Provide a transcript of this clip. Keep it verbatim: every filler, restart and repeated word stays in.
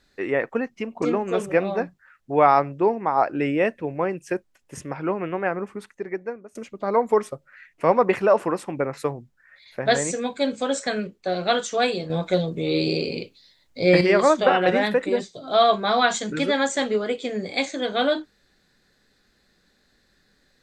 يعني كل التيم التيم كلهم ناس كله اه. جامده، وعندهم عقليات ومايند سيت تسمح لهم انهم يعملوا فلوس كتير جدا، بس مش متاح لهم فرصه. فهم بيخلقوا فرصهم بنفسهم. بس فاهماني؟ ممكن الفرص كانت غلط شوية، ان هو كانوا بي هي غلط يسطوا بقى، ما على دي بنك، الفكره. يسطوا اه. ما هو عشان كده بالظبط. مثلا بيوريك ان اخر غلط